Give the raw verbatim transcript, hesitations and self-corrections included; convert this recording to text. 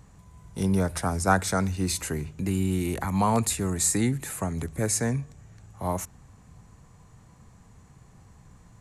in your transaction history, the amount you received from the person, or